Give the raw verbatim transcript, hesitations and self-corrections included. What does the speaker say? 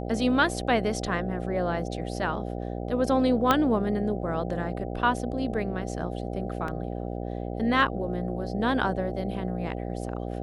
As you must by this time have realized yourself, there was only one woman in the world that I could possibly bring myself to think fondly of, and that woman was none other than Henriette herself.